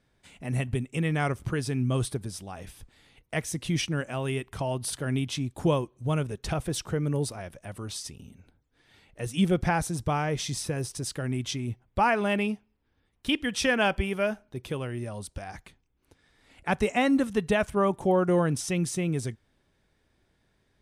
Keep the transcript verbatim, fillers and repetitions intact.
and had been in and out of prison most of his life. Executioner Elliot called Scarnici, quote, one of the toughest criminals I have ever seen. As Eva passes by, she says to Scarnici, bye, Lenny. Keep your chin up, Eva, the killer yells back. At the end of the death row corridor in Sing Sing is a